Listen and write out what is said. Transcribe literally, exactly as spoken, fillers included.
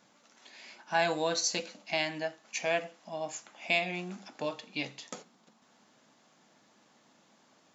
I was sick and tired of hearing about it.